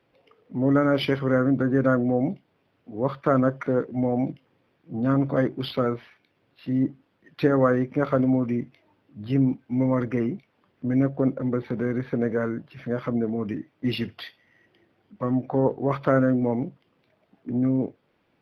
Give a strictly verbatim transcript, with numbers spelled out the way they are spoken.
Mawlana Cheikh Ibrahim daje na ak moom waxtaan ak moom ñaan ko ay oustaz ci teewaay ki nga xam ne moo di Jim Momar Gueye mi nekkoon ambassadeur du Sénégal ci fi nga xam ne moo di Égypte bam ko waxtaan ak moom ñu